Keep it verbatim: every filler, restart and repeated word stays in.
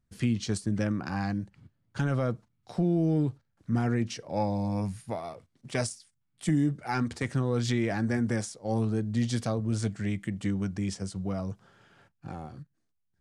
features in them, and kind of a cool marriage of uh, just tube amp technology, and then there's all the digital wizardry you could do with these as well. Uh,